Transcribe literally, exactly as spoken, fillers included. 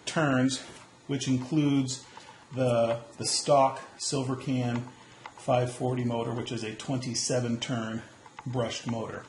turns, which includes the, the stock Silvercan five forty motor, which is a twenty-seven turn brushed motor.